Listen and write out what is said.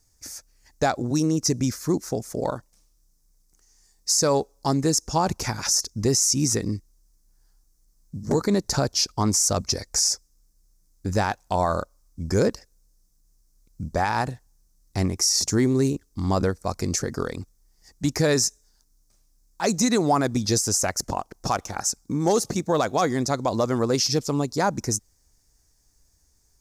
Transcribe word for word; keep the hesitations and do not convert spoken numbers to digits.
that we need to be fruitful for. So on this podcast, this season, we're going to touch on subjects that are good, bad, and extremely motherfucking triggering. Because I didn't want to be just a sex pod- podcast. Most people are like, wow, you're going to talk about love and relationships. I'm like, yeah, because